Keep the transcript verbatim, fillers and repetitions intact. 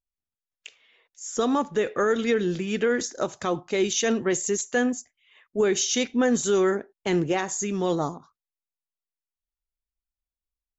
Some of the earlier leaders of Caucasian resistance were Sheikh Mansour and Ghazi Mollah.